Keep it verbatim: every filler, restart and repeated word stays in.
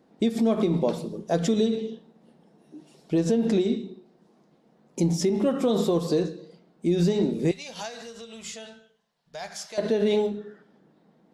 if not impossible. Actually, presently in synchrotron sources, using very high resolution backscattering